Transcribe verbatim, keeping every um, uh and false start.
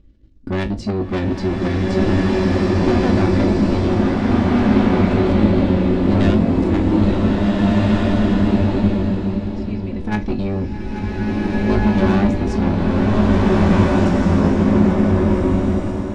Gratitude, gratitude, gratitude. About everything in your life. You know? Excuse me, the fact that you opened your eyes this morning.